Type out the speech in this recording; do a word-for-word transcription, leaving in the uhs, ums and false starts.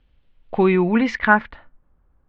Corioliskraft